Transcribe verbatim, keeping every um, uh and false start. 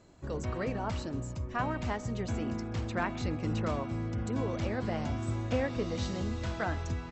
Great options: power passenger seat, traction control, dual airbags, air conditioning, front,